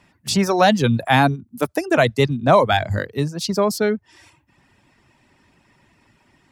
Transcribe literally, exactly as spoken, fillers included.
She's a legend. And the thing that I didn't know about her is that she's also